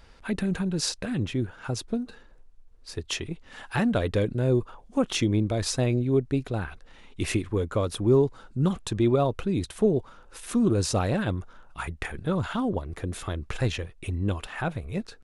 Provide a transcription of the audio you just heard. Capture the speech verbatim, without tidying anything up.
"I don't understand you, husband," said she, "and I don't know what you mean by saying you would be glad, if it were God's will not to be well pleased, for, fool as I am, I don't know how one can find pleasure in not having it."